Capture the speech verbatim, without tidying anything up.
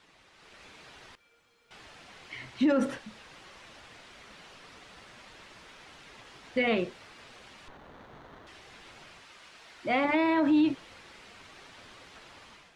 Justo. Sei. É horrível.